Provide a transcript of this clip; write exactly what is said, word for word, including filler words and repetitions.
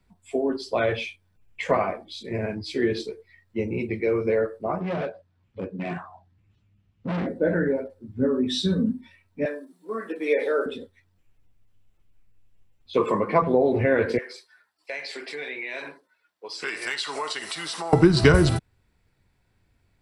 forward slash tribes. And seriously, you need to go there, not yet, but now. Right, better yet, very soon. And learn to be a heretic. So from a couple of old heretics, thanks for tuning in. We'll see. Hey, thanks for watching Two Small Biz Guys.